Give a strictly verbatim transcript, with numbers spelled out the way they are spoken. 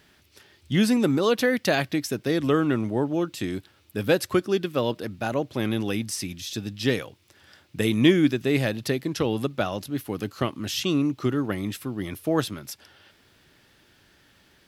Using the military tactics that they had learned in World War Two, the vets quickly developed a battle plan and laid siege to the jail. They knew that they had to take control of the ballots before the Crump machine could arrange for reinforcements.